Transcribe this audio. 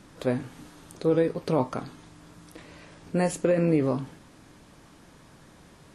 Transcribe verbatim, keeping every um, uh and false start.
torej otroka. Nesprejemljivo.